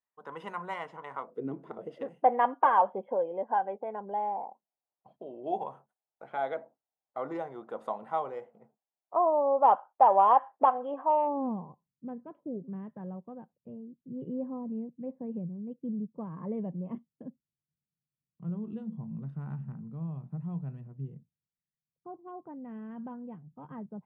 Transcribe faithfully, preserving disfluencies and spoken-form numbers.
โอ้ แต่ไม่ใช่น้ำแร่ใช่ไหมครับ? เป็นน้ำเปล่าเฉย ๆ เป็นน้ำเปล่าเฉย ๆ เลยค่ะ ไม่ใช่น้ำแร่ โอ้โฮ ราคาก็เอาเรื่องอยู่เกือบ สอง เท่าเลย เออ แบบ แต่ว่าบางยี่ห้อ มันก็ถูกนะ แต่เราก็แบบ เอ๊ะ ยี่ ยี่ห้อนี้ไม่เคยเห็น ไม่กินดีกว่า อะไรแบบเนี้ย อ้าว แล้วเรื่องของราคาอาหารก็เท่า ๆ กันไหมครับพี่? เท่า ๆ กันนะ บางอย่างก็อาจจะ